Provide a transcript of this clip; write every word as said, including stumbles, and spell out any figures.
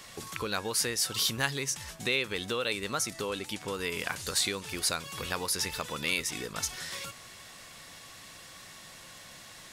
con las voces originales de Veldora y demás, y todo el equipo de actuación que usan pues las voces en japonés y demás.